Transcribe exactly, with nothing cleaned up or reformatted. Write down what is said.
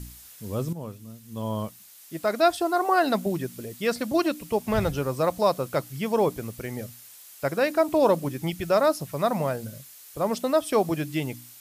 Возможно, но... И тогда все нормально будет, блядь. Если будет у топ-менеджера зарплата, как в Европе, например, тогда и контора будет не пидорасов, а нормальная. Потому что на все будет денег